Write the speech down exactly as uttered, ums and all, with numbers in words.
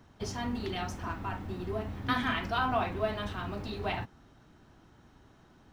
ชั่นดีแล้วสถาปัตย์ดีด้วยอาหารก็อร่อยด้วยนะคะเมื่อกี้แวบ